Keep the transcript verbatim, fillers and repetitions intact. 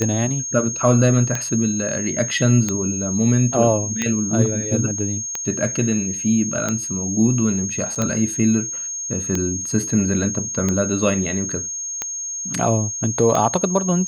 عندنا يعني. انت بتحاول دايما تحسب الرياكشنز والمومنت اه والاحتمال واللود ايوه هي وكده، المادة دي. تتأكد ان في بالانس موجود وان مش هيحصل اي فيلر في السيستمز اللي انت بتعمل لها ديزاين يعني وكده. اه انتوا اعتقد برضو ان